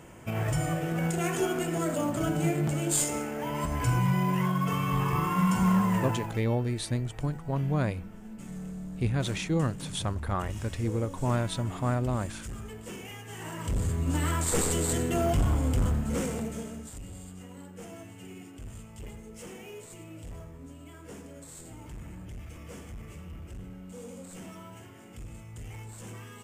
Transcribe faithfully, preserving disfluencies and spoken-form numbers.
Can I have a little bit more vocal up here, please? Logically, all these things point one way. He has assurance of some kind that he will acquire some higher life.